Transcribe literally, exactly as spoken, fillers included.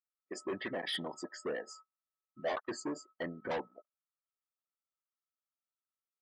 his international success, Marquesas and Gardner.